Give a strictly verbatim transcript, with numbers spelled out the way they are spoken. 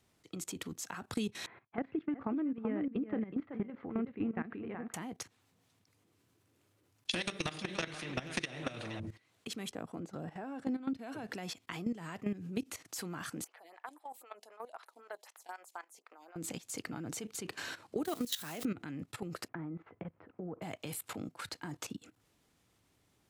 Instituts A P R I. Herzlich willkommen via Internet, Telefon und vielen Dank für Ihre Zeit. Schönen guten Nachmittag, vielen Dank für die Einladung. Ich möchte auch unsere Hörerinnen und Hörer gleich einladen, mitzumachen. Sie können anrufen unter null achthundert zweiundzwanzig neunundsechzig neunundsiebzig oder uns schreiben an punkt eins at o r f punkt a t.